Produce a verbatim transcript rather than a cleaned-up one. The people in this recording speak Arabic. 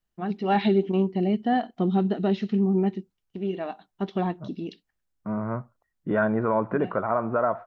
عملت واحد اتنين تلاتة. طب هبدأ بقى أشوف المهمات الكبيرة، بقى هدخل على الكبير. اها. يعني زي ما قلت لك، العالم زرع